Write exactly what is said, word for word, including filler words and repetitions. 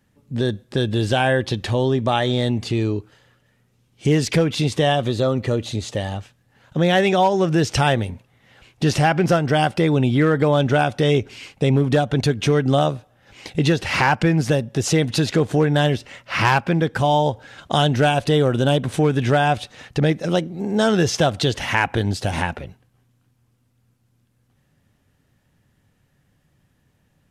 the the desire to totally buy into his coaching staff, his own coaching staff. I mean, I think all of this timing just happens on draft day, when a year ago on draft day, they moved up and took Jordan Love. It just happens that the San Francisco forty-niners happened to call on draft day or the night before the draft to make, like, none of this stuff just happens to happen.